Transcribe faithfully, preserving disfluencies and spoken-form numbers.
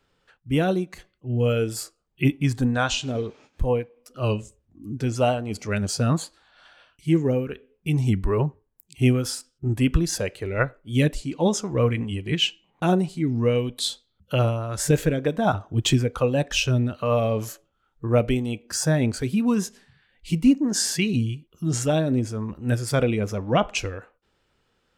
Bialik was is the national poet of the Zionist Renaissance. He wrote in Hebrew. He was deeply secular, yet he also wrote in Yiddish, and he wrote uh, Sefer Agadah, which is a collection of rabbinic sayings. So he was he didn't see Zionism necessarily as a rupture.